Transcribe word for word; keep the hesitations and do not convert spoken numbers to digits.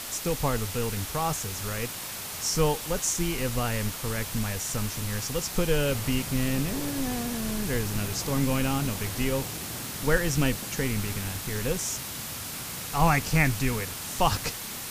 still part of the building process, right? So let's see if I am correct in my assumption here. So let's put a beacon. Eh, there's another storm going on, no big deal. Where is my trading beacon at? Here it is. Oh, I can't do it. Fuck.